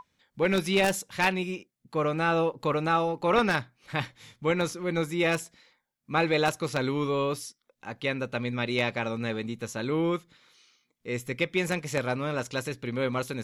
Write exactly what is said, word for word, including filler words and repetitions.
Buenos días, Hani Coronado, Coronado, Corona. buenos, buenos días, Mal Velasco, saludos. Aquí anda también María Cardona de Bendita Salud. Este, ¿qué piensan que se reanudan las clases primero de marzo en